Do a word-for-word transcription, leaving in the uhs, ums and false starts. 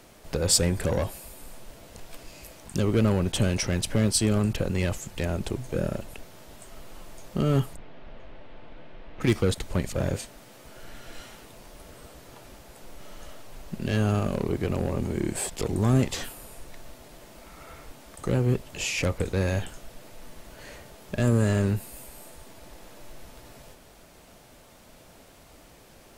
the same color. Now we're going to want to turn transparency on, turn the alpha down to about uh, pretty close to zero point five. Now we're going to want to move the light, grab it, shove it there, and then